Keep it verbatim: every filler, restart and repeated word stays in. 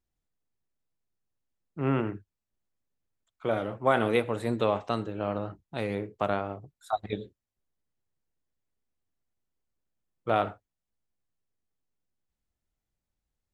Mm, claro. Bueno, diez por ciento bastante, la verdad, eh, para salir. Claro.